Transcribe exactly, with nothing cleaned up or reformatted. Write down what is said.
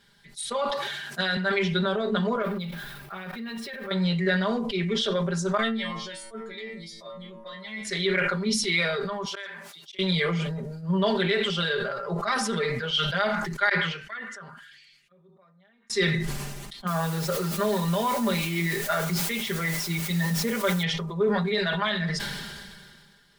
пятьсот на международном уровне. А финансирование для науки и высшего образования уже сколько лет не, не выполняется. Еврокомиссия, ну, уже в течение уже много лет уже указывает, даже, да, втыкает уже пальцем, выполняйте ну, нормы и обеспечиваете финансирование, чтобы вы могли нормально